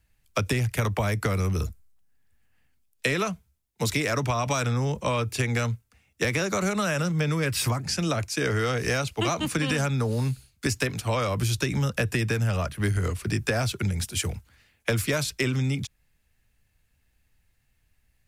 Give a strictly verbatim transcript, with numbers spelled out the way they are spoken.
Og det kan du bare ikke gøre noget ved. Eller, måske er du på arbejde nu og tænker, jeg gad godt høre noget andet, men nu er jeg tvangsindlagt til at høre jeres program, fordi det har nogen bestemt højere op i systemet, at det er den her radio, vi hører, for det er deres yndlingsstation. halvfjerds elleve ni